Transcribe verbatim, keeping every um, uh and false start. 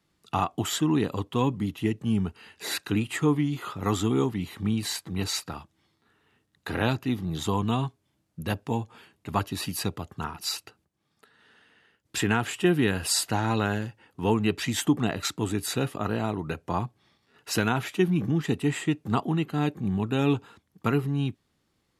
a usiluje o to být jedním z klíčových rozvojových míst města. Kreativní zóna Depo dva tisíce patnáct. Při návštěvě stálé volně přístupné expozice v areálu Depa se návštěvník může těšit na unikátní model první